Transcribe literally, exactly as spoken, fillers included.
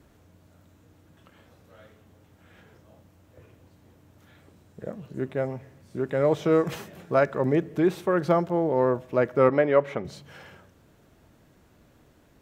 Yeah, you can you can also like omit this, for example, or like there are many options.